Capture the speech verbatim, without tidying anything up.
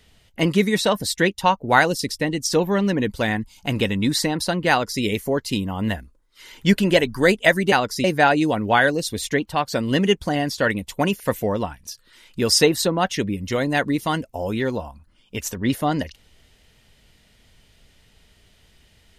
And give yourself a Straight Talk Wireless Extended Silver Unlimited plan and get a new Samsung Galaxy A fourteen on them. You can get a great everyday Galaxy value on wireless with Straight Talk's unlimited plan starting at twenty dollars for four lines. You'll save so much you'll be enjoying that refund all year long. It's the refund that...